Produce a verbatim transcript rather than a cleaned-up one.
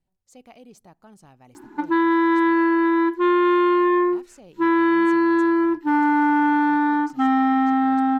sekä edistää kansainvälistä F C I on ensimmäisen kerran